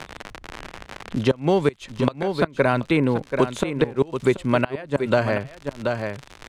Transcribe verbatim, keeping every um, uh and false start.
ਜੰਮੂ ਵਿੱਚ ਮਕਰ ਸੰਕ੍ਰਾਂਤੀ ਨੂੰ ਉਤਸਵ ਦੇ ਰੂਪ ਵਿੱਚ ਮਨਾਇਆ ਜਾਂਦਾ ਹੈ।